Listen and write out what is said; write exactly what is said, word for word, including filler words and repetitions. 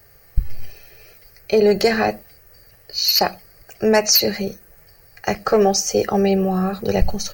Et le Garacha Matsuri a commencé en mémoire de la construction.